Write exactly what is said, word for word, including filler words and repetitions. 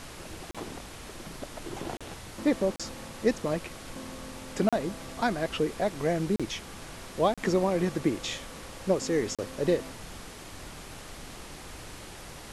Hey folks, it's Mike. Tonight, I'm actually at Grand Beach. Why? Because I wanted to hit the beach. No, seriously, I did.